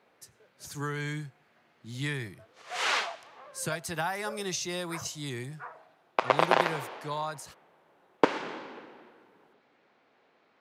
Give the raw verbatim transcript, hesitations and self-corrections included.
through you. So today I'm going to share with you a little bit of God's